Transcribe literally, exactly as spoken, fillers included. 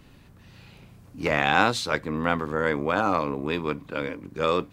Yes, I can remember very well. We would uh, go